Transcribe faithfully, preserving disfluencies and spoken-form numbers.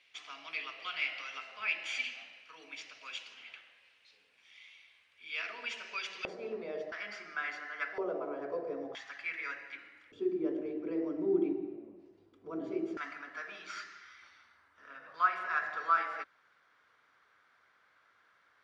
monilla planeetoilla paitsi ruumista poistuneena. Ja ruumista poistuvista ilmiöistä ensimmäisenä ja kuolemanrajakokemuksesta kirjoitti psykiatri Raymond Moody vuonna seitsemänkymmentäviisi Life After Life.